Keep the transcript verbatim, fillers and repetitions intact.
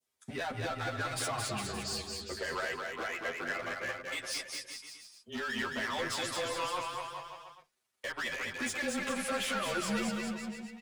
Yeah, I've done, I've done a sausage race. Okay, right, right, right. I forgot about that. It's, it's your your balance is going off every day. This guy's a professional, isn't he?